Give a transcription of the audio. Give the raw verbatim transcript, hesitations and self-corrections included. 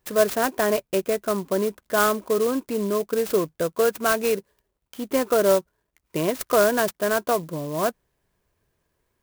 पांच वर्सां ताणें एके कंपनींत काम करून ती नोकरी सोडटकच मागीर कितें करप तेंच कळनासतना तो भोंवत